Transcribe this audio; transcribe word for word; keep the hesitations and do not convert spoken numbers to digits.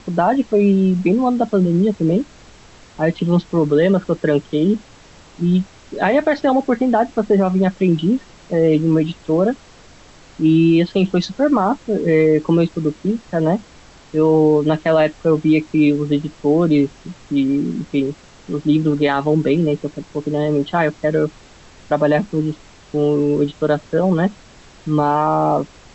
faculdade foi bem no ano da pandemia também. Aí eu tive uns problemas que eu tranquei. E aí apareceu uma oportunidade para ser jovem aprendiz é, em uma editora. E assim, foi super massa. É, como eu estudo física, né? Eu, naquela época eu via que os editores, e, enfim, os livros ganhavam bem, né? Então eu oportunidade, ah, eu quero trabalhar com, com editoração, né? Mas